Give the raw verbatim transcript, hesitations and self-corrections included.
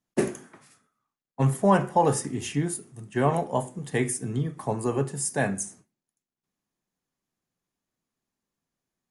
On foreign policy issues, the journal often takes a neo-conservative stance.